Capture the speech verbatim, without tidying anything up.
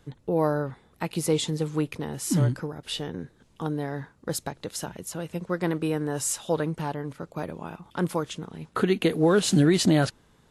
or accusations of weakness mm-hmm. or corruption on their respective sides. So I think we're going to be in this holding pattern for quite a while, unfortunately. Could it get worse? And the reason I ask,